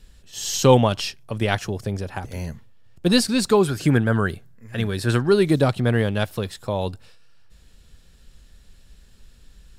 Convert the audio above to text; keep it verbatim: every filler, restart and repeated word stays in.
so much of the actual things that happen. Damn. But this this goes with human memory. Mm-hmm. Anyways, there's a really good documentary on Netflix called